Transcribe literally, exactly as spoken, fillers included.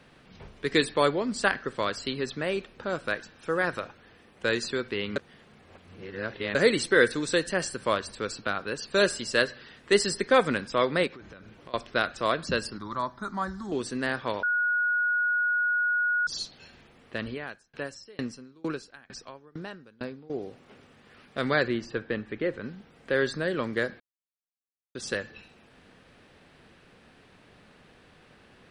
because by one sacrifice he has made perfect forever those who are being... The Holy Spirit also testifies to us about this. First he says, "This is the covenant I will make with them. After that time, says the Lord, I'll put my laws in their hearts." Then he adds, "Their sins and lawless acts I'll remember no more." And where these have been forgiven, there is no longer for sin.